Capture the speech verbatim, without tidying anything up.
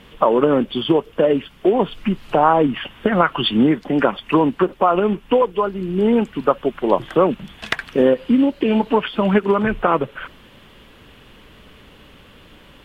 restaurantes, hotéis, hospitais, tem lá cozinheiro, tem gastrônomo, preparando todo o alimento da população é, e não tem uma profissão regulamentada.